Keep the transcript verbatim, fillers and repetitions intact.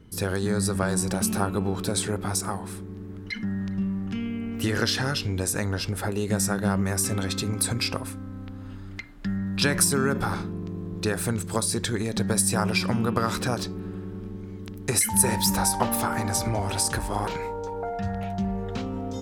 mysteriöserweise das Tagebuch des Rippers auf. Die Recherchen des englischen Verlegers ergaben erst den richtigen Zündstoff. Jack the Ripper, der fünf Prostituierte bestialisch umgebracht hat, ist selbst das Opfer eines Mordes geworden.